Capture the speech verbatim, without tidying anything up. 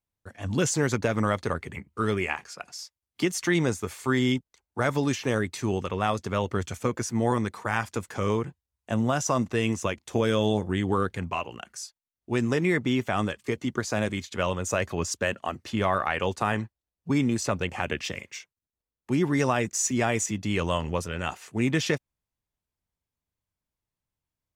and listeners of Dev Interrupted are getting early access. Gitstream is the free, revolutionary tool that allows developers to focus more on the craft of code and less on things like toil, rework, and bottlenecks. When LinearB found that fifty percent of each development cycle was spent on P R idle time, we knew something had to change. We realized C I C D alone wasn't enough. We need to shift